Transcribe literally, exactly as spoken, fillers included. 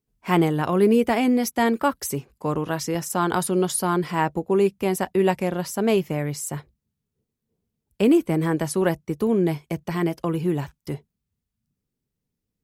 Hänellä oli niitä ennestään kaksi korurasiassaan asunnossaan hääpukuliikkeensä yläkerrassa Mayfairissä. Eniten häntä suretti tunne, että hänet oli hylätty.